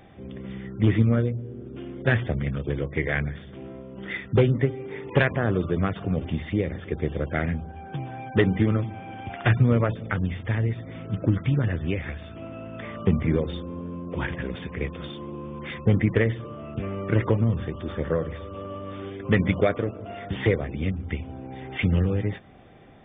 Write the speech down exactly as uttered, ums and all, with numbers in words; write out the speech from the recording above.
diecinueve. Gasta menos de lo que ganas. veinte. Trata a los demás como quisieras que te trataran. veintiuno. Haz nuevas amistades y cultiva las viejas. veintidós. Guarda los secretos. veintitrés. Reconoce tus errores. veinticuatro. Sé valiente. Si no lo eres,